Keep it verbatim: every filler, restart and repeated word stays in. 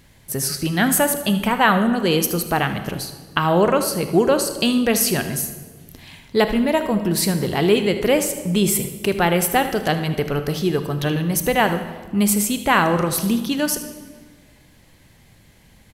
de sus finanzas en cada uno de estos parámetros: ahorros, seguros e inversiones. La primera conclusión de la ley de tres dice que para estar totalmente protegido contra lo inesperado, necesita ahorros líquidos